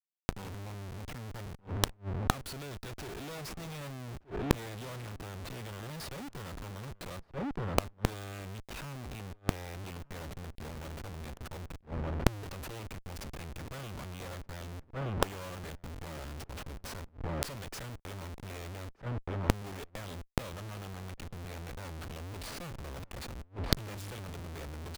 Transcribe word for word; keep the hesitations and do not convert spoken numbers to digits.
Absolut. Lösningen är jag inte övertygad om. Men svälterna kommer också att svälterna att vi kan inte genomföra så mycket om man kan veta folket om man utan folket måste tänka själv, agera själv och göra det på ett bara ansvarsfullt sätt. Som exempel har en kollega exempel har bor i Älta och där hade man mycket problem med överfulla bussar. Det ställer man det problem med